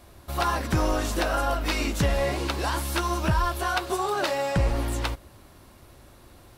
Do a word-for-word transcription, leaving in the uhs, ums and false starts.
Fac duș de obicei, la sub braț am pureți.